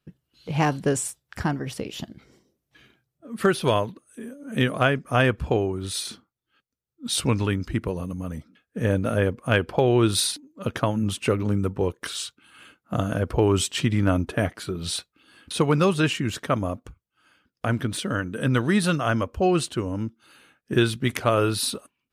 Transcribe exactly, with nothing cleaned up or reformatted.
have this conversation? First of all, you know, I, I oppose swindling people out of money. And I I oppose accountants juggling the books. Uh, I oppose cheating on taxes. So when those issues come up, I'm concerned. And the reason I'm opposed to them is because